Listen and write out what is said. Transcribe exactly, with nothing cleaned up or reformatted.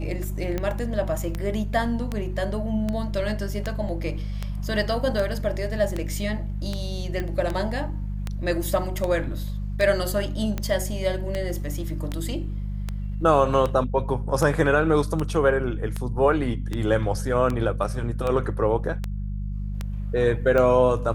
El, el martes me la pasé gritando, gritando un montón, entonces siento como que, sobre todo cuando veo los partidos de la selección y del Bucaramanga, me gusta mucho verlos, pero no soy hincha así de alguno en específico, ¿tú sí? No, no, tampoco. O sea, en general me gusta mucho ver el, el fútbol y, y la emoción y la pasión y todo lo que provoca. Eh, pero